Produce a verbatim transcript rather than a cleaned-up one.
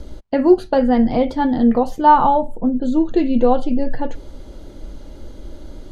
Er wuchs bei seinen Eltern in Goslar auf und besuchte die dortige katholische